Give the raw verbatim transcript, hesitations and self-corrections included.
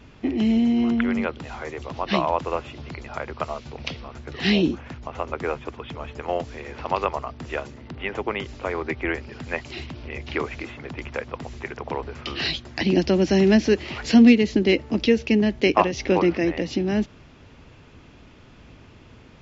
じゅうにがつに入ればまた慌ただしい時期に入るかなと思いますけども、はい、まあ、三岳脱所としましてもさまざまな事案に迅速に対応できるようにですね、えー、気を引き締めていきたいと思っているところです。はい、ありがとうございます。はい、寒いですのでお気をつけになってよろしくお願いいたします。